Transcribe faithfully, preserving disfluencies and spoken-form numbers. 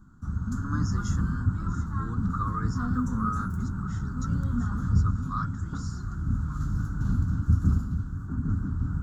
Minimization of bone coverage and overlap is crucial to performance of arteries.